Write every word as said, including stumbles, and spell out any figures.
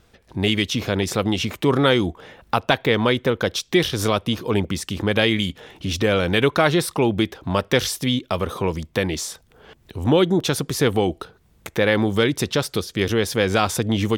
největších a nejslavnějších turnajů a také majitelka čtyř zlatých olympijských medailí, již déle nedokáže skloubit mateřství a vrcholový tenis. V módním časopise Vogue, kterému velice často svěřuje své zásadní životní